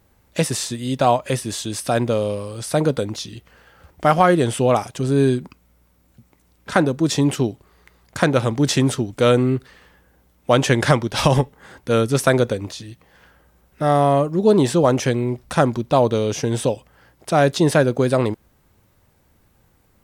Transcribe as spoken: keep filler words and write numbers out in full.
S 十一 到 S 十三 的三个等级。白话一点说啦，就是看得不清楚、看得很不清楚跟完全看不到的这三个等级。那如果你是完全看不到的选手，在竞赛的规章里面